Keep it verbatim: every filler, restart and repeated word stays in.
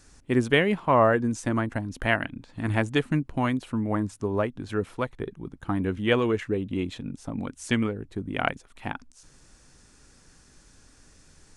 It is very hard and semi-transparent, and has different points from whence the light is reflected with a kind of yellowish radiation somewhat similar to the eyes of cats.